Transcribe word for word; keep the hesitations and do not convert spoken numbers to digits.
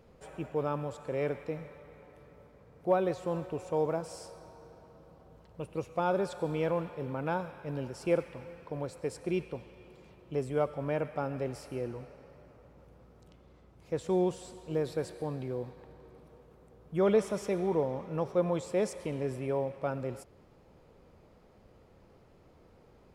y podamos creerte. ¿Cuáles son tus obras? Nuestros padres comieron el maná en el desierto, como está escrito, les dio a comer pan del cielo. Jesús les respondió: yo les aseguro, no fue Moisés quien les dio pan del cielo.